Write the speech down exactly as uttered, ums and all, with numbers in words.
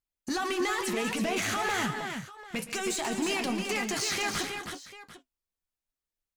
Laminaatweken bij Gamma. Met keuze uit meer dan dertig scherp